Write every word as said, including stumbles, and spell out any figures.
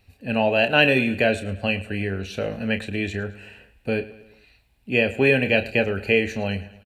and all that. And I know you guys have been playing for years, so it makes it easier. But yeah, if we only got together occasionally,